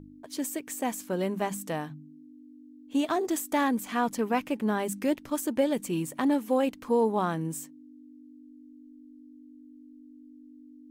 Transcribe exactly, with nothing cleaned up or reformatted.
such a successful investor. He understands how to recognize good possibilities and avoid poor ones.